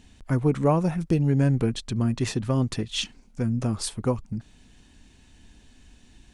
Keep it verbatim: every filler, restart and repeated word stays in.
I would rather have been remembered to my disadvantage than thus forgotten.